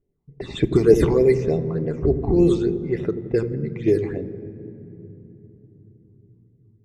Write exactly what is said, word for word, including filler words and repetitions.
Tessukker-as Warita anafukuz ixeddamen ijerḥen.